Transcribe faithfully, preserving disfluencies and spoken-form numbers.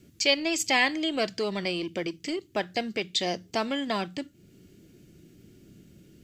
Chennai Stanley மருத்துவமனையில் படித்து பட்டம் பெற்ற தமிழ்நாட்டு